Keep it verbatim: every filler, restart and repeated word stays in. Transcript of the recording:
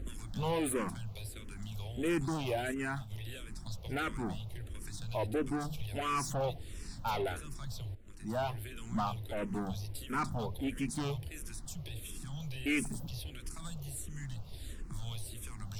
n'ụzọ na-edughị anya napụ ọbụbụ nwaafọ ala ya ma ọ bụ napụ ikike ịgụ